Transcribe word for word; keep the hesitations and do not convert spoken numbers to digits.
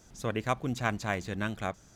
สวัสดีครับคุณชาญชัยเชิญนั่งครับ